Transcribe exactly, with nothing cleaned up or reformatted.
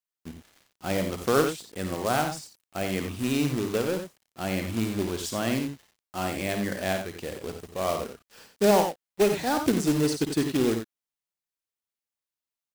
I am the first and the last. I am he who liveth. I am he who was slain. I am your advocate with the Father. Now, what happens in this particular